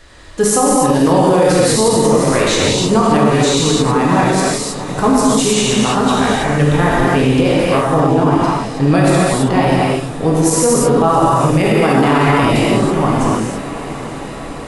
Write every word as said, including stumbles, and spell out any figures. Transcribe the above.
The Sultan and all those who saw this operation did not know which to admire most. The constitution of the hunchback had apparently been dead for a whole night, and most of one day, or the skill of the barber whom everyone now began to look upon.